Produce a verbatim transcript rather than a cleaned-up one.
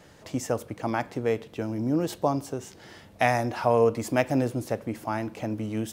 T cells become activated during immune responses, and how these mechanisms that we find can be used